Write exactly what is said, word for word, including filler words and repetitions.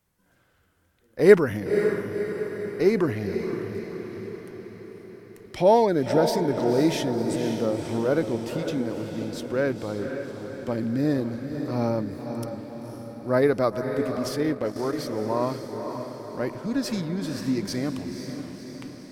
Abraham. Abraham. Paul, in addressing the Galatians and the heretical teaching that was being spread by, by men, um, right, about that they could be saved by works of the law, right? Who does he use as the example?